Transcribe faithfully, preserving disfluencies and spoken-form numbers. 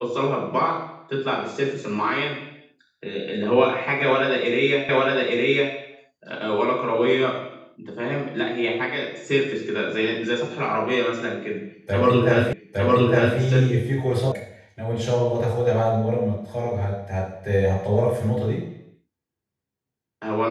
توصّلها ببعض تطلع بالsurface المعيّن آآ اللي هو حاجة ولا دائرية ولا دائرية آآ ولا كروية أنت فاهم؟ لأ هي حاجة surface كده زي زي سطح العربية مثلًا كده، ده طيب برضه أنت كلام ده طيب برضه أنت كلام في الsurface. في كورسات ناوي إن شاء الله تاخدها بعد مجرد ما تتخرّج هت هت هتطوّرك في النقطة دي؟ هو